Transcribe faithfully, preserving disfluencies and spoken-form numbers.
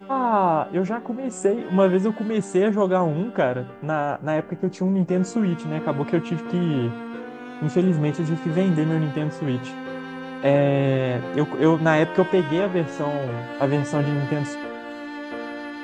Ah, eu já comecei. Uma vez eu comecei a jogar um, cara, na, na época que eu tinha um Nintendo Switch, né? Acabou que eu tive que. Infelizmente, eu tive que vender meu Nintendo Switch. É, eu, eu, na época eu peguei a versão, a versão de Nintendo